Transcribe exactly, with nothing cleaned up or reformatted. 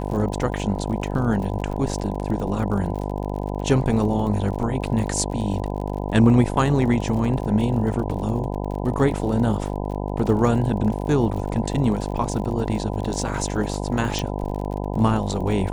or obstructions, we turned and twisted through the labyrinth, jumping along at a breakneck speed, and when we finally rejoined the main river below, were grateful enough, for the run had been filled with continuous possibilities of a disastrous smash-up, miles away